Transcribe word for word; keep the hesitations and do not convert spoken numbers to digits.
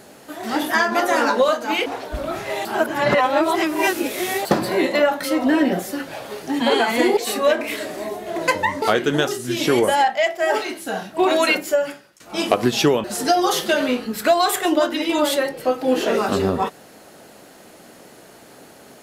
А это мясо для чего? Да, это курица. Курица. А для чего? С галушками. С галушками будем кушать. Покушать. Ага.